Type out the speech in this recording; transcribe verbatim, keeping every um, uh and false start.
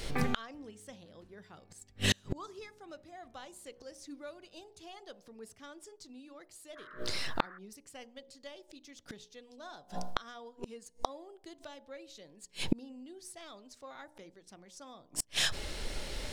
I'm Lisa Hale, your host. We'll hear from a pair of bicyclists who rode in tandem from Wisconsin to New York City. Our music segment today features Christian Love, how his own good vibrations mean new sounds for our favorite summer songs.